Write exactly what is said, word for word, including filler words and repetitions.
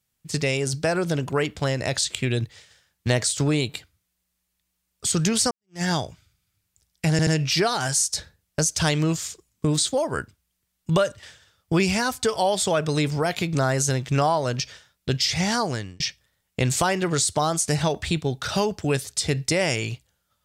today is better than a great plan executed next week. So do something now and then adjust as time move, moves forward. But we have to also, I believe, recognize and acknowledge the challenge and find a response to help people cope with today